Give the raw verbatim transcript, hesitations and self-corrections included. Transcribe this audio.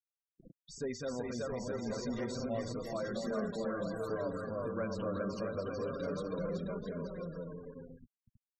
Say several things about the C J Songs of Fire Series from the Red Star Red Star that I